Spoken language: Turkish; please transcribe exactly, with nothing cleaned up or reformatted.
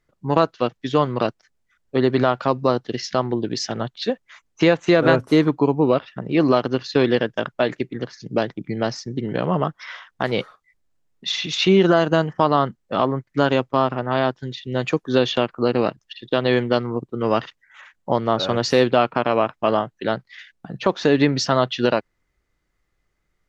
Murat var. Bizon Murat. Öyle bir lakabı vardır, İstanbullu bir sanatçı. Siyah Siyah Band Evet. diye bir grubu var. Hani yıllardır söyler eder. Belki bilirsin, belki bilmezsin, bilmiyorum ama hani şi- şiirlerden falan alıntılar yapar. Hani hayatın içinden çok güzel şarkıları vardır. İşte Can Evimden Vurdunu var. Ondan sonra Evet. Sevda Kara var falan filan. Hani çok sevdiğim bir sanatçıdır.